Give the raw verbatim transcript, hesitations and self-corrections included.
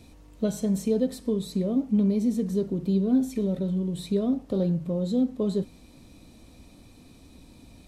La sanció d'expulsió només és executiva si la resolució que la imposa posa